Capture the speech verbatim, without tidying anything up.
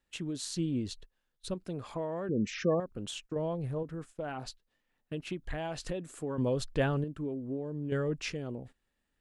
She was seized. Something hard and sharp and strong held her fast, and she passed head foremost down into a warm, narrow channel.